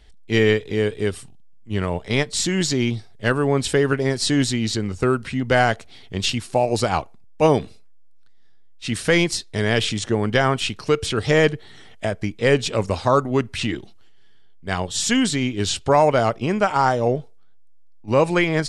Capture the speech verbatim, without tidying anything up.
if, if you know, Aunt Susie, everyone's favorite Aunt Susie's in the third pew back, and she falls out. Boom. She faints, and as she's going down, she clips her head at the edge of the hardwood pew. Now, Susie is sprawled out in the aisle. Lovely Aunt